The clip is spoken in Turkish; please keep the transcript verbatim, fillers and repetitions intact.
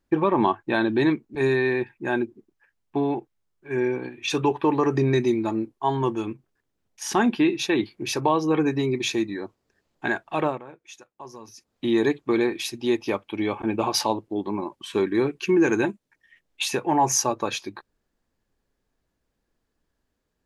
Bir var ama yani benim e, yani bu e, işte doktorları dinlediğimden anladığım sanki şey işte bazıları dediğin gibi şey diyor. Hani ara ara işte az az yiyerek böyle işte diyet yaptırıyor. Hani daha sağlıklı olduğunu söylüyor. Kimileri de işte on altı saat açlık